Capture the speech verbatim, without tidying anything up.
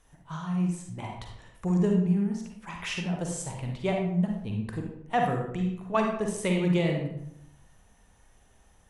Eyes met for the merest fraction of a second, yet nothing could ever be quite the same again.